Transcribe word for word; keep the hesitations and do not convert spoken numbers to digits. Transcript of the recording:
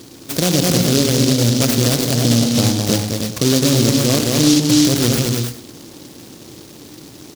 Strada posteriore in linea quasi retta fino al ponte, collegando Grossing e Torre.